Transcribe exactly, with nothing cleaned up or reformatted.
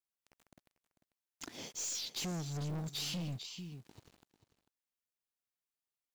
Сейчас замолчи.